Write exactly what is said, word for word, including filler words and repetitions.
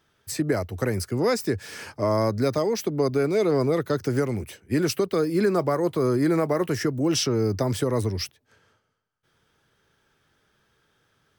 себя от украинской власти для того, чтобы ДНР и ЛНР как-то вернуть. Или что-то, или наоборот, или наоборот еще больше там все разрушить.